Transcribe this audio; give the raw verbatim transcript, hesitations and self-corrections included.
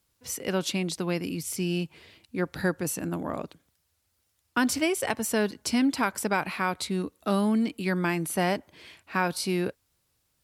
It'll change the way that you see your purpose in the world. On today's episode, Tim talks about how to own your mindset, how to